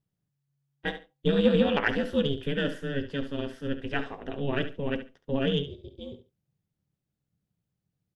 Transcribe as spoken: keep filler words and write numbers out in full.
哎，有有有哪些书你觉得是就说是比较好的？我我我